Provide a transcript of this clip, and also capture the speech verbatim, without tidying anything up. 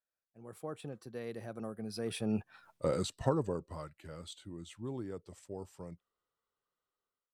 And we're fortunate today to have an organization uh, as part of our podcast who is really at the forefront